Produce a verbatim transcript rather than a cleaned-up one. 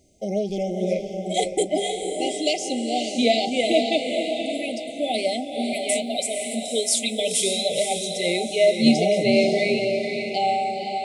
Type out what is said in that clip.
I'll hold it over there. That's lesson one. Yeah. yeah. We had choir. Yeah, that was like a compulsory module that we had to do. Yeah, music theory.